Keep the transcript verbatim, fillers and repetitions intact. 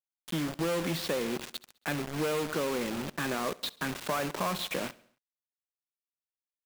he will be saved and will go in and out and find pasture.